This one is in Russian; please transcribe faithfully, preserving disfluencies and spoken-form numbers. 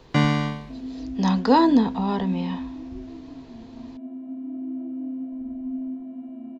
ноггано армия